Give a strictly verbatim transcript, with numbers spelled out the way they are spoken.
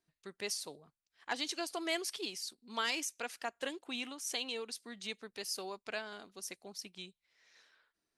por pessoa. A gente gastou menos que isso, mas para ficar tranquilo, cem euros por dia por pessoa para você conseguir